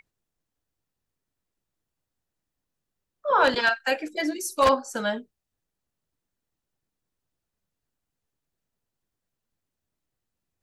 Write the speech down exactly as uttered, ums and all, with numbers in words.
Olha, até que fez um esforço, né?